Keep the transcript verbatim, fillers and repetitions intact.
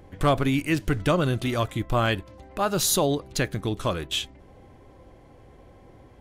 The property is predominantly occupied by the Seoul Technical College.